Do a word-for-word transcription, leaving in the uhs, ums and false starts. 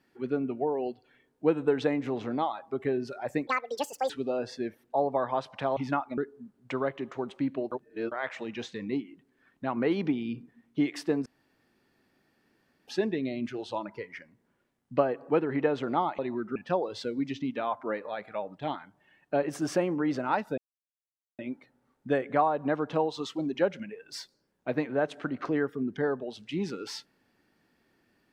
within the world, whether there's angels or not, because I think God would be just as pleased with us if all of our hospitality, he's not directed towards people that are actually just in need. Now, maybe he extends sending angels on occasion, but whether he does or not, he would tell us, so we just need to operate like it all the time. Uh, it's the same reason I think, think that God never tells us when the judgment is. I think that's pretty clear from the parables of Jesus.